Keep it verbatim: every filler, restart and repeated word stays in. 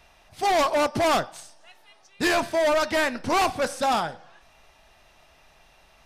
Four or parts. Therefore again prophesy.